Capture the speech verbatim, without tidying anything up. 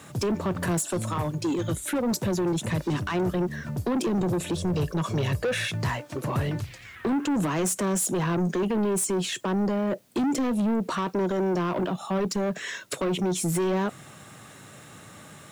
dem Podcast für Frauen, die ihre Führungspersönlichkeit mehr einbringen und ihren beruflichen Weg noch mehr gestalten wollen. Und du weißt das, wir haben regelmäßig spannende Interviewpartnerinnen da und auch heute freue ich mich sehr,